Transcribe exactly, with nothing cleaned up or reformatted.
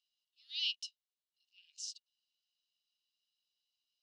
All right, at last.